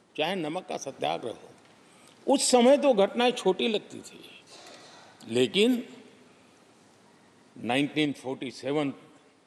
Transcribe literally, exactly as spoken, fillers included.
चाहे नमक का सत्याग्रह हो। उस समय तो घटनाएं छोटी लगती थी, लेकिन उन्नीस सौ सैंतालीस